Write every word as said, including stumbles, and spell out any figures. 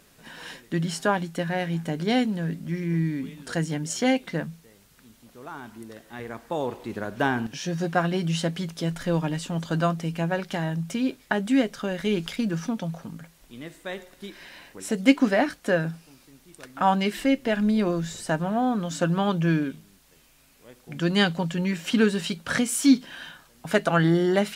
de l'histoire littéraire italienne du treizième siècle. Je veux parler du chapitre qui a trait aux relations entre Dante et Cavalcanti, a dû être réécrit de fond en comble. Cette découverte a en effet permis aux savants non seulement de donner un contenu philosophique précis, en fait en